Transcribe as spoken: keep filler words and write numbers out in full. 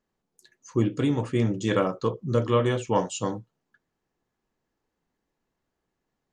Fu il primo film girato da Gloria Swanson.